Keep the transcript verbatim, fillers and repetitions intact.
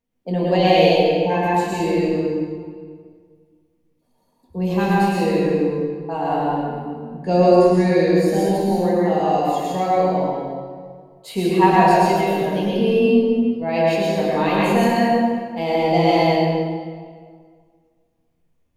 in a way, have to, we have to um, go through some sort of struggle to have us different thinking, right? Shift our mindset, and then